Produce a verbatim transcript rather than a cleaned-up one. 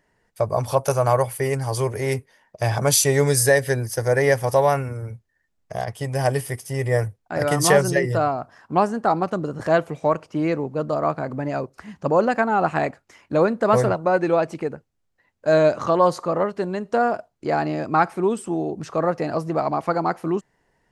فابقى مخطط انا هروح فين، هزور ايه، آه، همشي يومي ازاي في السفرية. فطبعا اكيد هلف كتير يعني، ايوه، اكيد شايف ملاحظ ان زي يعني. انت ملاحظ ان انت عامه بتتخيل في الحوار كتير، وبجد ارائك عجباني قوي. طب اقول لك انا على حاجه. لو انت مثلا قول. بقى دلوقتي كده، آه خلاص قررت ان انت يعني معاك فلوس، ومش قررت يعني، قصدي بقى مع- فجاه معاك فلوس